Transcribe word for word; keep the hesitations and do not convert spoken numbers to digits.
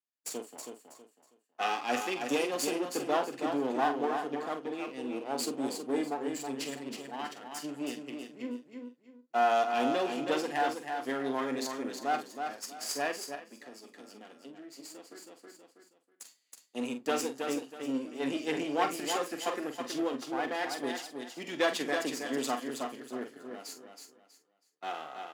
so far. So far. Uh, I think Danielson with the belt could do a lot more for the company, and would also be a way more interesting champion to watch on T V and pay-per-view. Uh, I know he doesn't have very long in his career left, as he said, because of the amount of injuries he suffered. And he doesn't think he and he and he wants to show the fucking the G one climax, which which you do that shit, that takes years off your fucking career. Uh,